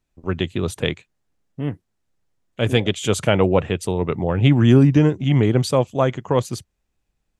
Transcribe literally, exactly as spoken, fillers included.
ridiculous take. Hmm. I think it's just kind of what hits a little bit more. And he really didn't, he made himself like Across the